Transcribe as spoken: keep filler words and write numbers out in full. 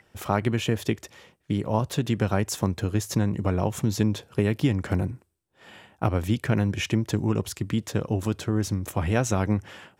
Frage beschäftigt, wie Orte, die bereits von Touristinnen überlaufen sind, reagieren können. Aber wie können bestimmte Urlaubsgebiete Overtourism vorhersagen